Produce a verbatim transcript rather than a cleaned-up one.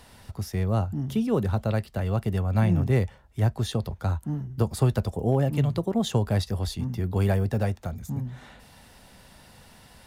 学生は企業で働きたいわけではないので、うん、役所とか、うん、どそういったところ公のところを紹介してほしいっていうご依頼をいただいてたんですね、うん